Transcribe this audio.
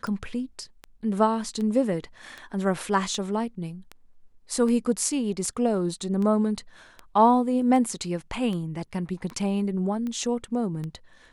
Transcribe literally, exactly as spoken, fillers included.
complete and vast and vivid, under a flash of lightning, so he could see disclosed in a moment all the immensity of pain that can be contained in one short moment,